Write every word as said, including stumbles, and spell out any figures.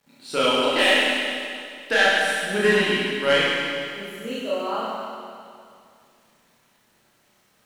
So, okay, that's within you, right? It's legal.